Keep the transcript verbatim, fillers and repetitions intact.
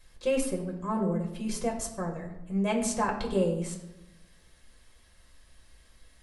Jason went onward a few steps further, and then stopped to gaze.